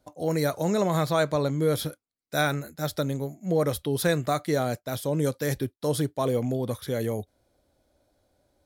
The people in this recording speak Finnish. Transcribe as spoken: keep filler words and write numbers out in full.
on. Ja ongelmahan Saipalle myös tämän, tästä niin kuin muodostuu sen takia, että tässä on jo tehty tosi paljon muutoksia joukkoon.